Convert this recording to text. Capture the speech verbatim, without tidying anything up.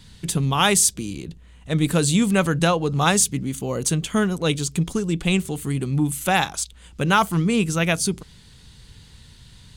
to my speed. And because you've never dealt with my speed before, it's in turn like just completely painful for you to move fast. But not for me, because I got super...